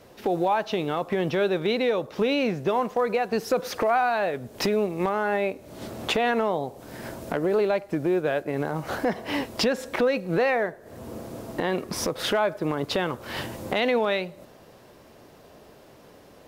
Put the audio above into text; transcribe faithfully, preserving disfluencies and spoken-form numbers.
For watching. I hope you enjoyed the video. Please don't forget to subscribe to my channel. I really like to do that, you know. Just click there and subscribe to my channel. Anyway,